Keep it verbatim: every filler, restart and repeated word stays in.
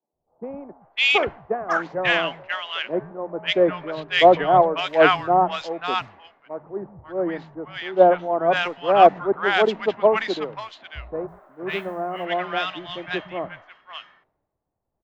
First down, First Carolina. down, Carolina. Make no mistake, Make no mistake Bug Howard Bug was, Howard not, was open. not open. Marquise Williams just threw that one up for grabs, which is what he's supposed to do. Moving around along that defensive front.